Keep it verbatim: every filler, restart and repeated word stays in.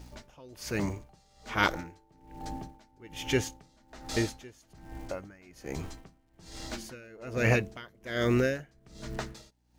pulsing pattern, which just is just amazing. So as I head back down there,